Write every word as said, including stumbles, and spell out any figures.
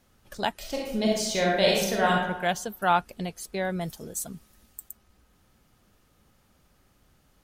Eclectic mixture based around progressive rock and experimentalism.